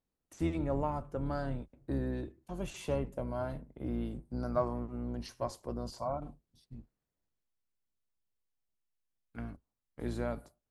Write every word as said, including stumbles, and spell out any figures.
tinha lá também, eh, estava cheio também e não dava muito espaço para dançar. Sim. É, exato.